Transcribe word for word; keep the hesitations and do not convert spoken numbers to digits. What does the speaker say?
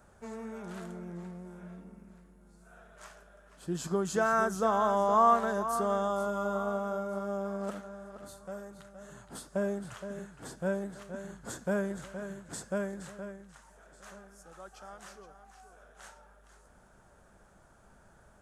شش گوش از آن تو حسین حسین حسین حسین صدا کم شد.